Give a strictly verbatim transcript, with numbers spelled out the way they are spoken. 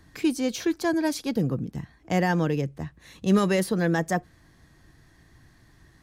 퀴즈에 출전을 하시게 된 겁니다. 에라 모르겠다. 이모부의 손을 맞잡고